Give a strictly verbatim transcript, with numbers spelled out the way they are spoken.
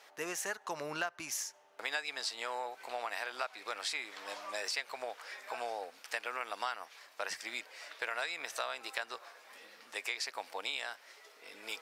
Debe ser como un lápiz. A mí nadie me enseñó cómo manejar el lápiz. Bueno, sí, me, me decían cómo, cómo tenerlo en la mano para escribir, pero nadie me estaba indicando de qué se componía, ni